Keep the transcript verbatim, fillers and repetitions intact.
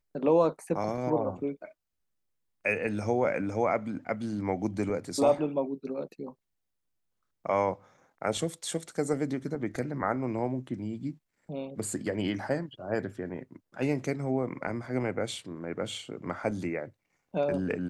اللي هو كسبته في السوبر اه الافريقي. اللي هو اللي هو قبل قبل الموجود دلوقتي، اللي قبل صح؟ الموجود دلوقتي اه. اه، انا شفت شفت كذا فيديو كده بيتكلم عنه ان هو ممكن يجي. مم. بس يعني الحقيقة مش عارف يعني. ايا كان، هو اهم حاجة ما يبقاش ما يبقاش محلي يعني. آه.